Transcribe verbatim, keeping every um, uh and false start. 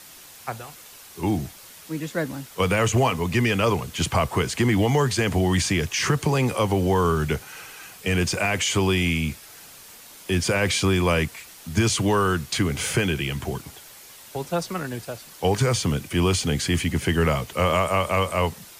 I don't. Ooh. We just read one. Well, there's one. Well, give me another one. Just pop quiz. Give me one more example where we see a tripling of a word, and it's actually, it's actually like this word to infinity important. Old Testament or New Testament? Old Testament. If you're listening, see if you can figure it out. Uh, I'll, I'll, I'll